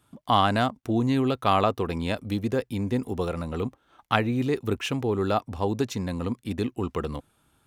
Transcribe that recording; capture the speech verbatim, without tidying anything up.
ആന, പൂഞ്ഞയുള്ള കാള തുടങ്ങിയ വിവിധ ഇന്ത്യൻ ഉപകരണങ്ങളും അഴിയിലെ വൃക്ഷം പോലുള്ള ബൗദ്ധചിഹ്നങ്ങളും ഇതിൽ ഉൾപ്പെടുന്നു.